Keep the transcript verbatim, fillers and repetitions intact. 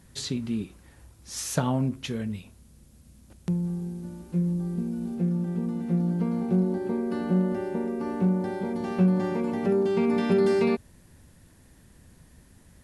C D, Sound Journey.